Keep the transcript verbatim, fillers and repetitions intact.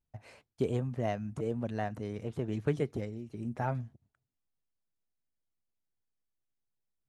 Chị em làm, chị em mình làm thì em sẽ miễn phí cho chị chị yên tâm.